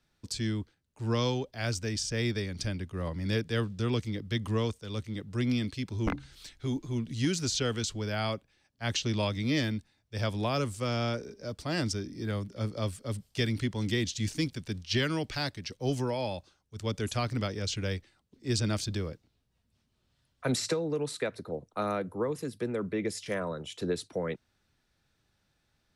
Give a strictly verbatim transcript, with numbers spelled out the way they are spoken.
to grow as they say they intend to grow. I mean, they're they're they're looking at big growth. They're looking at bringing in people who who who use the service without actually logging in. They have a lot of uh, plans, that, you know, of, of of getting people engaged. Do you think that the general package overall, with what they're talking about yesterday, is enough to do it? I'm still a little skeptical. Uh, growth has been their biggest challenge to this point.